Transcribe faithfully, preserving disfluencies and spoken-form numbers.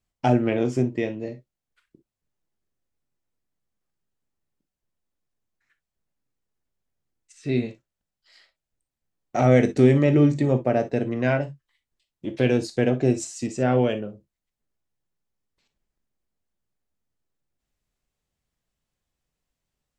Al menos se entiende. Sí. A ver, tú dime el último para terminar, y- pero espero que sí sea bueno.